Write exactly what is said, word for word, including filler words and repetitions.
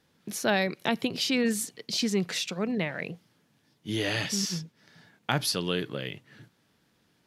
So I think she's she's extraordinary. Yes, mm-hmm. absolutely.